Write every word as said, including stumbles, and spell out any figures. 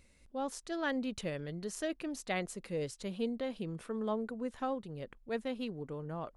While still undetermined, a circumstance occurs to hinder him from longer withholding it, whether he would or not.